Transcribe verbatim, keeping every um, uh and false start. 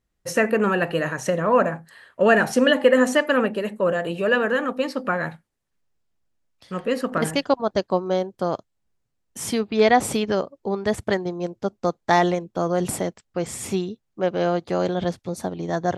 ser que no me la quieras hacer ahora. O bueno, sí me la quieres hacer, pero me quieres cobrar. Y yo la verdad no pienso pagar. No pienso Es que pagar. como te comento, si hubiera sido un desprendimiento total en todo el set, pues sí, me veo yo en la responsabilidad de